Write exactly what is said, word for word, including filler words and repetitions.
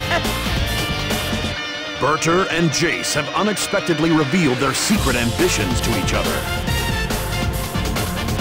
Berter and Jace have unexpectedly revealed their secret ambitions to each other.